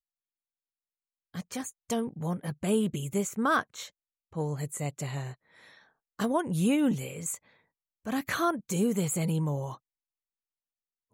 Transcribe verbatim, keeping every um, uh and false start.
"I just don't want a baby this much," Paul had said to her. "I want you, Liz, but I can't do this anymore."